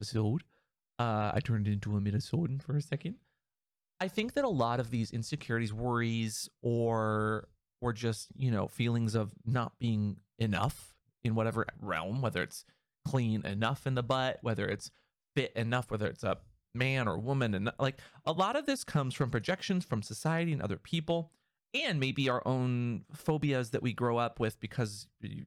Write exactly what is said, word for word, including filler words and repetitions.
episode. Uh, I turned into a Minnesotan for a second. I think that a lot of these insecurities, worries, or or just, you know, feelings of not being enough in whatever realm, whether it's clean enough in the butt, whether it's fit enough, whether it's a man or woman, and like a lot of this comes from projections from society and other people, and maybe our own phobias that we grow up with because you